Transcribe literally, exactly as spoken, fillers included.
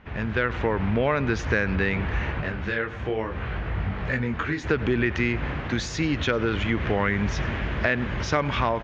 and therefore more understanding, and therefore an increased ability to see each other's viewpoints and somehow